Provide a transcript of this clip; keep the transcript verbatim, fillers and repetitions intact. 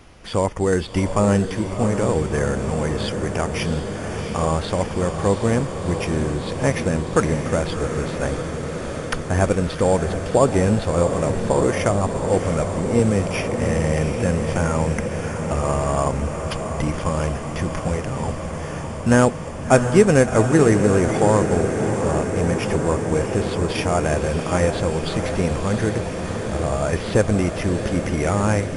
Software's DFine two point oh, their noise reduction uh, software program, which is, actually I'm pretty impressed with this thing. I have it installed as a plug-in, so I opened up Photoshop, opened up the image, and then found um, DFine two point oh. Now, I've given it a really, really horrible uh, image to work with. This was shot at an I S O of sixteen hundred. Uh, it's seventy-two P P I.